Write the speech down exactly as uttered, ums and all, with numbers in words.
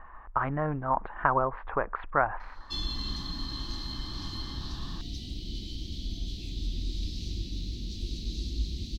I know not how else to express.